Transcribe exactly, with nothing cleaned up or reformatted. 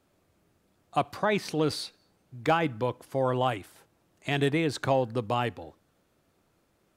a priceless guidebook for life, and it is called the Bible.